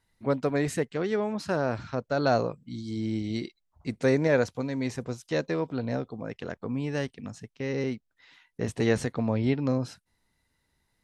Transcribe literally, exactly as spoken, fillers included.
En cuanto me dice que, oye, vamos a, a tal lado, y, y Tania responde y me dice, pues es que ya tengo planeado como de que la comida y que no sé qué, y este, ya sé cómo irnos.